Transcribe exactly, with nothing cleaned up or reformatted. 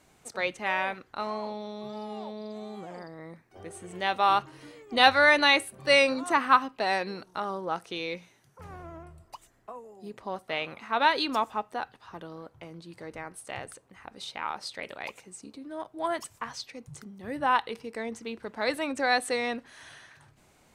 Spray tan. Oh, no. This is never, never a nice thing to happen. Oh, Lucky. You poor thing. How about you mop up that puddle and you go downstairs and have a shower straight away, because you do not want Astrid to know that if you're going to be proposing to her soon.